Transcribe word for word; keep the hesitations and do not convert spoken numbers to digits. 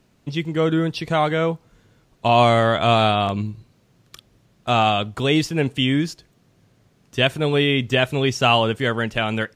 you can go to in Chicago are um, uh, Glazed and Infused. Definitely, definitely solid if you're ever in town. They're